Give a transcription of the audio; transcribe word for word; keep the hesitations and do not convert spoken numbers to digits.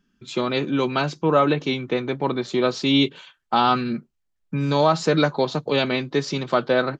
elecciones, lo más probable es que intente, por decirlo así, am, no hacer las cosas, obviamente, sin falta de